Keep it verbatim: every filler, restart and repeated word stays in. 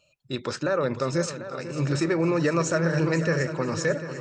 Y pues claro, entonces inclusive uno ya no sabe realmente reconocer